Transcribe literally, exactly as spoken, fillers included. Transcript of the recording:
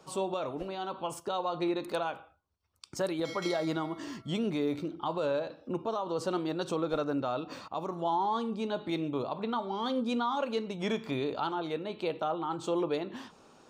Sober உண்மையான பஸ்காவாக இருக்கிறார். சரி, எப்படி ஆகினோம்? இங்கு அவர் முப்பதாவது வசனம் என்ன சொல்லுகிறது என்றால், அவர் வாங்கின பின்பு அப்படின்னா வாங்கினார் என்று இருக்கு. ஆனால் என்னை கேட்டால் நான் சொல்லுவேன்,